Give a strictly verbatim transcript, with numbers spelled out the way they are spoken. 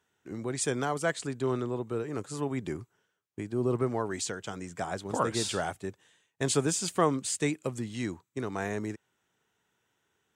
and what he said, and I was actually doing a little bit, of, you know, because this is what we do. We do a little bit more research on these guys once they get drafted. And so this is from State of the U, you know, Miami.